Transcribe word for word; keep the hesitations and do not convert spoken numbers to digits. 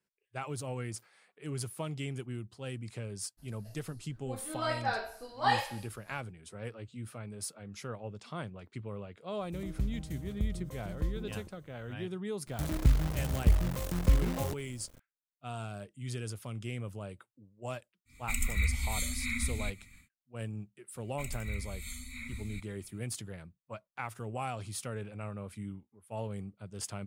that was always, it was a fun game that we would play because, you know, different people find like you through different avenues, right? Like you find this, I'm sure, all the time. Like people are like, oh, I know you from YouTube. You're the YouTube guy, or you're the yeah. TikTok guy, or right. you're the Reels guy. And like we would always uh, use it as a fun game of like, what platform is hottest? So like when, it, for a long time, it was like people knew Gary through Instagram. But after a while, he started, and I don't know if you were following at this time,